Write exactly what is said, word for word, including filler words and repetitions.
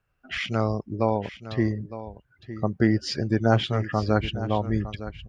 International Law team competes in the National Transaction Law Meet.